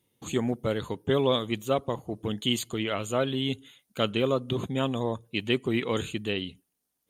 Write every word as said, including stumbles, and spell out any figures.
Дух йому перехопило від запаху понтійської азалії, кадила духмяного і дикої орхідеї.